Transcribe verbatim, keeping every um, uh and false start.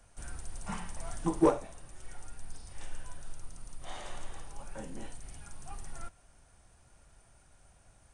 Look what? Amen.